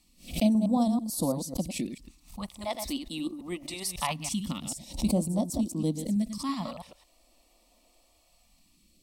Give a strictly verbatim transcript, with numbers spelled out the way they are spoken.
and one source of truth. With NetSuite, you reduce I T costs because NetSuite lives in the cloud.